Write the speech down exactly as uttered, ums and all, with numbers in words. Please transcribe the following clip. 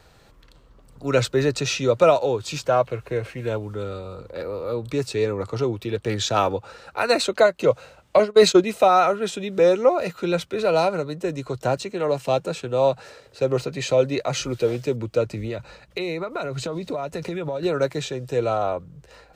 una spesa eccessiva, però oh, ci sta, perché alla fine è un, è un piacere, una cosa utile, pensavo. Adesso cacchio ho smesso di fa, ho smesso di berlo, e quella spesa là veramente dico tacci che non l'ho fatta, se no sarebbero stati soldi assolutamente buttati via. E man mano che siamo abituati, anche mia moglie non è che sente la